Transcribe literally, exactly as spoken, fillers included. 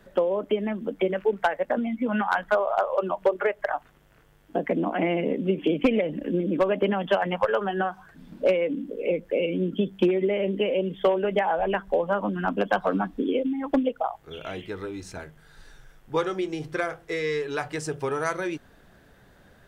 Todo tiene tiene puntaje también si uno alza o, o no con retraso. O sea que no es difícil. Mi hijo que tiene ocho años por lo menos eh, eh, eh, insistirle en que él solo ya haga las cosas con una plataforma así es medio complicado. Hay que revisar. Bueno, ministra, eh, las que se fueron a revisar